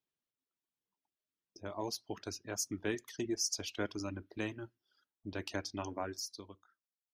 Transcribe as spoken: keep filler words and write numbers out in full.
Der Ausbruch des Ersten Weltkrieges zerstörte seine Pläne und er kehrte nach Valls zurück.